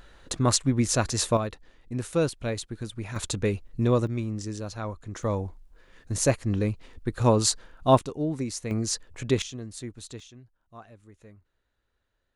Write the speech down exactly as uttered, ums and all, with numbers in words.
Must we be satisfied? In the first place, because we have to be. No other means is at our control. And secondly, because, after all these things, tradition and superstition are everything.